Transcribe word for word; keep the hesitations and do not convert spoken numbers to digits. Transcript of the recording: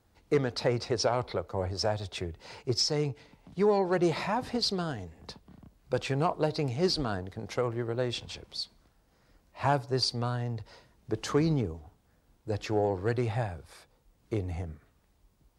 imitate his outlook or his attitude. It's saying you already have his mind, but you're not letting his mind control your relationships. Have this mind between you that you already have in him.